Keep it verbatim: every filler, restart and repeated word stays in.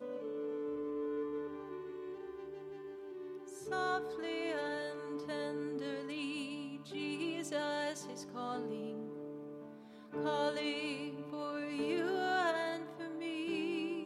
Softly and tenderly, Jesus is calling, calling for you and for me.